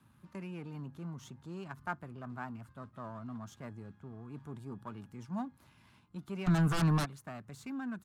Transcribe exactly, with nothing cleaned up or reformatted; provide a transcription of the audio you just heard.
Η ελληνική μουσική, αυτά περιλαμβάνει αυτό το νομοσχέδιο του Υπουργείου Πολιτισμού. Η κυρία Μενδώνη μάλιστα επεσήμανε ότι